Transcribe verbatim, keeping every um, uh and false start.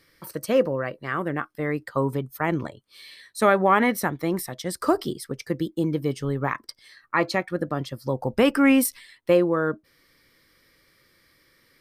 off the table right now. They're not very COVID friendly. So I wanted something such as cookies, which could be individually wrapped. I checked with a bunch of local bakeries. They were